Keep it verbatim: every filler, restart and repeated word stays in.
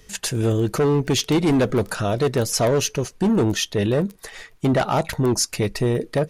Wirkung besteht in der Blockade der Sauerstoffbindungsstelle in der Atmungskette der